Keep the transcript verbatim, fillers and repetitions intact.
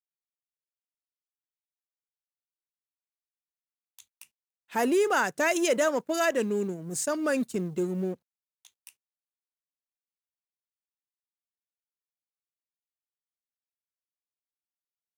Halima ta iya dama fura da nono musamman kindirmo.